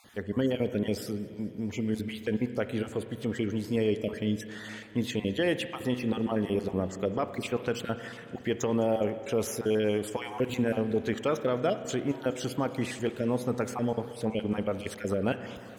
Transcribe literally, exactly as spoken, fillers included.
Jak my jemy, to nie jest, musimy zbić ten mit taki, że w hospicjum się już nic nie je i tam się nic, nic się nie dzieje. Ci pacjenci normalnie jedzą na przykład babki świąteczne upieczone przez swoją rodzinę dotychczas, prawda? Czy inne przysmaki wielkanocne tak samo są jak najbardziej wskazane.